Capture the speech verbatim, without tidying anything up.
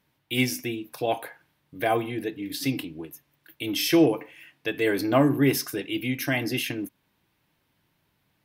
is the clock value that you're syncing with. In short, that there is no risk that if you transition